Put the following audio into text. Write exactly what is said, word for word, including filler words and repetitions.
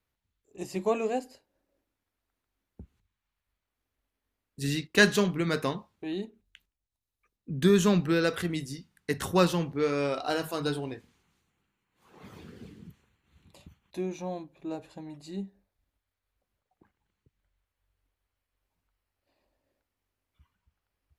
Et c'est quoi le reste? J'ai dit quatre jambes le matin, Oui. deux jambes l'après-midi et trois jambes euh, à la fin de la journée. Deux jambes l'après-midi.